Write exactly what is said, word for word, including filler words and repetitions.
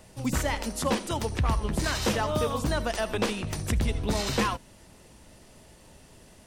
We sat and talked over problems, not shout. There was never ever need to get blown out.